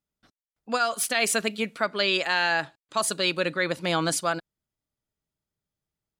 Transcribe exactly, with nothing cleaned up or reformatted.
Well, Stace, I think you'd probably, uh, possibly would agree with me on this one.